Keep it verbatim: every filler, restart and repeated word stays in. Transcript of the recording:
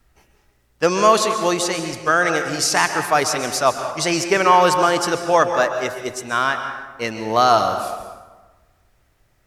The most, well, you say he's burning it, he's sacrificing himself. You say he's giving all his money to the poor, but if it's not in love,